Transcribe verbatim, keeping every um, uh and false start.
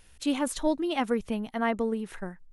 She has told me everything and I believe her.